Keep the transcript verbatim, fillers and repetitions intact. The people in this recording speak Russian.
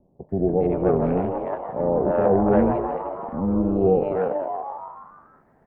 перевооружения Украины и